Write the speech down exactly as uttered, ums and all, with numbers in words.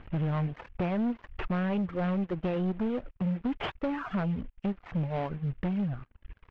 The long stem twined round the gable on which there hung a small bell.